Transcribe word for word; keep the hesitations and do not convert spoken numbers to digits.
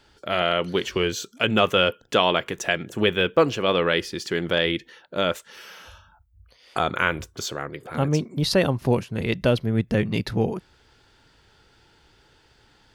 uh, which was another Dalek attempt with a bunch of other races to invade Earth um, and the surrounding planets. I mean, you say unfortunately, it does mean we don't need to watch